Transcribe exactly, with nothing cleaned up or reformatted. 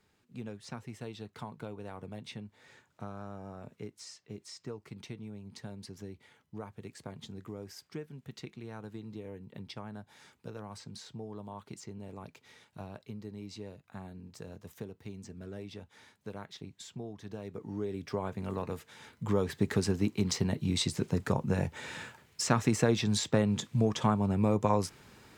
you know, Southeast Asia can't go without a mention. Uh, it's it's still continuing in terms of the rapid expansion, the growth, driven particularly out of India and, and China, but there are some smaller markets in there like uh, Indonesia and uh, the Philippines and Malaysia that are actually small today, but really driving a lot of growth because of the internet usage that they've got there. Southeast Asians spend more time on their mobiles.